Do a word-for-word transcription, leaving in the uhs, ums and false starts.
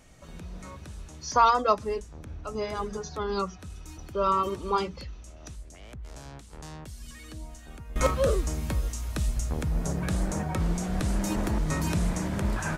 sound of it. Okay, I'm just turning off the mic.